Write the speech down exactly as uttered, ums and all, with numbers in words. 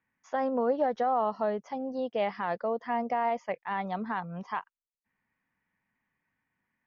細妹約左我去青衣嘅夏高灘街食晏飲下午茶